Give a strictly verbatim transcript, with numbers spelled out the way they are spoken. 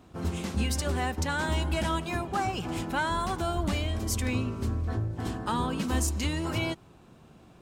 You still have time, get on your way, follow the wind stream. All you must do is